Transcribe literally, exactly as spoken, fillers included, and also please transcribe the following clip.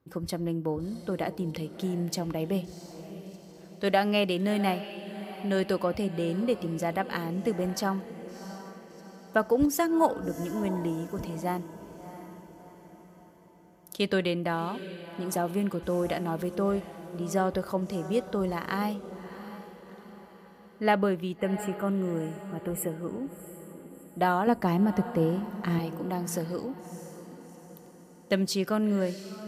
không không bốn tôi đã tìm thấy kim trong đáy bể. Tôi đã nghe đến nơi này, nơi tôi có thể đến để tìm ra đáp án từ bên trong, và cũng giác ngộ được những nguyên lý của thế gian. Khi tôi đến đó, những giáo viên của tôi đã nói với tôi lý do tôi không thể biết tôi là ai là bởi vì tâm trí con người mà tôi sở hữu. Đó là cái mà thực tế ai cũng đang sở hữu. Tâm trí con người